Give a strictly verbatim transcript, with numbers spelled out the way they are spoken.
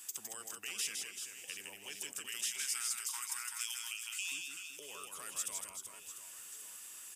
For more information, anyone with information is asked to contact or Crime Stoppers.